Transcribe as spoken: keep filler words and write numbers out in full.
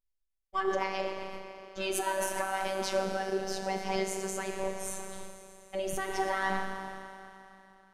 One day, Jesus got into a boat with his disciples, and he said to them,